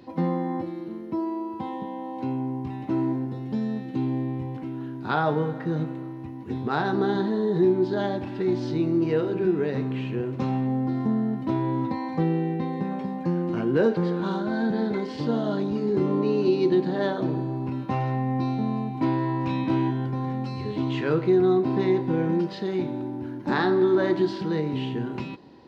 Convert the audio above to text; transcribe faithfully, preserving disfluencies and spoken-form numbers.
I woke up with my mind's eye facing your direction. I looked hard and I saw you needed help. You're choking on paper and tape and legislation.